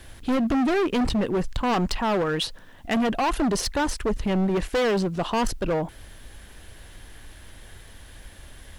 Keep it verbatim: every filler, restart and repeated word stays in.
He had been very intimate with Tom Towers, and had often discussed with him the affairs of the hospital.